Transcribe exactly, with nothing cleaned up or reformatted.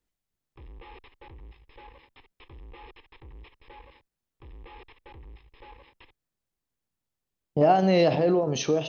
يعني حلوة مش وحشة.